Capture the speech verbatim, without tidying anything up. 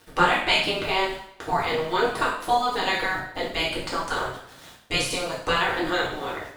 Buttered baking pan, pour in one cup full of vinegar and bake until done, basting with butter and hot water.